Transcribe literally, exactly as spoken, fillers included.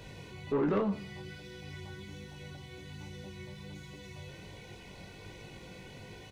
Holder?